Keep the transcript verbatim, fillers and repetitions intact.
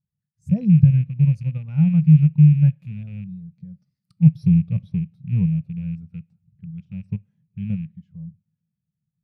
Szerintem ők a gonosz oldalon állnak, és akkor így meg kéne ölni őket. Abszolút, abszolút. Jól látod a helyzetet, kedves László. Még nevük is van.